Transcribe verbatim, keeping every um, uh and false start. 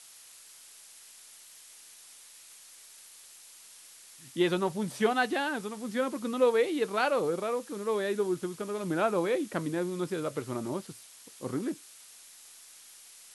Y eso no funciona ya, eso no funciona porque uno lo ve y es raro, es raro que uno lo vea y lo esté buscando con la mirada, lo ve y camina uno hacia esa persona. No, eso es horrible.